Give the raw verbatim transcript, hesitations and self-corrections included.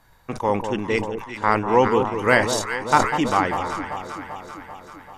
กองทุนเด็กทานโรเบิร์ตแกรสอธิบายว่า